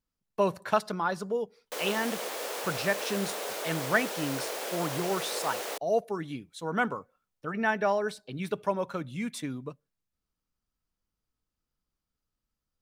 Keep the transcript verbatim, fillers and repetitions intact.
both customizable and projections and rankings for your site, all for you. So remember, thirty-nine dollars and use the promo code YouTube.